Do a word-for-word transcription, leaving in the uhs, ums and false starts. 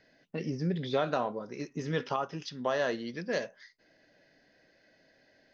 Yani İzmir güzeldi ama bu arada. İ- İzmir tatil için bayağı iyiydi de.